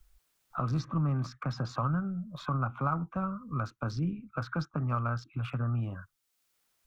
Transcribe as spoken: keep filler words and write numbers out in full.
Els instruments que se sonen són la flauta, l'espasí, les castanyoles i la xeremia.